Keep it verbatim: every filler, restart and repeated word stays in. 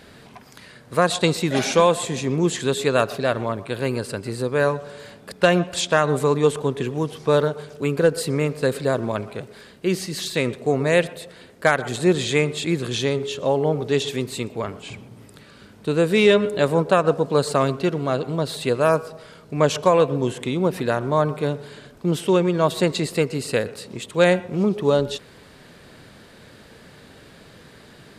Vários têm sido os sócios e músicos da Sociedade Filarmónica Rainha Santa Isabel que têm prestado um valioso contributo para o engrandecimento da Filarmónica, isso exercendo com mérito cargos de dirigentes e dirigentes ao longo destes vinte e cinco anos. Todavia, a vontade da população em ter uma, uma sociedade, uma escola de música e uma filarmónica começou em mil novecentos e setenta e sete, isto é, muito antes